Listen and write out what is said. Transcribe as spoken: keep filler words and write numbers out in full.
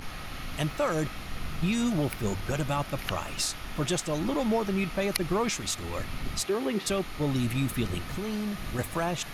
And third, you will feel good about the price. For just a little more than you'd pay at the grocery store, Sterling Soap will leave you feeling clean, refreshed,